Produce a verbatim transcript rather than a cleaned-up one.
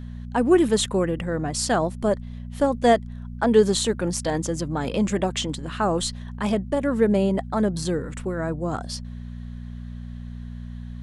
I would have escorted her myself, but felt that, under the circumstances of my introduction to the house, I had better remain unobserved where I was.